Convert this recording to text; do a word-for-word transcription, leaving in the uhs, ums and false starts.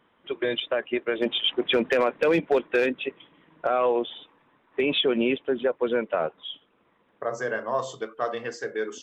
Muito grande estar aqui para a gente discutir um tema tão importante aos pensionistas e aposentados. Prazer é nosso, deputado, em receber o